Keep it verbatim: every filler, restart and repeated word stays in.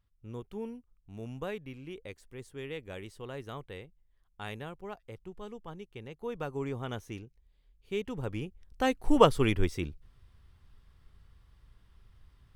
নতুন মুম্বাই-দিল্লী এক্সপ্ৰেছৱে'ৰে গাড়ী চলাই যাওঁতে আইনাৰ পৰা এটোপালো পানী কেনেকৈ বাগৰি অহা নাছিল সেইটো ভাবি তাই খুব আচৰিত হৈছিল।